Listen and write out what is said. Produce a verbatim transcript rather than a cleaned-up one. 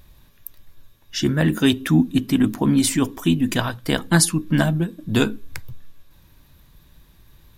J'ai malgré tout été le premier surpris du caractère insoutenable de